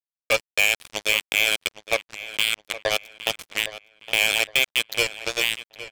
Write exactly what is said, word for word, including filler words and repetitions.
And I think it's a really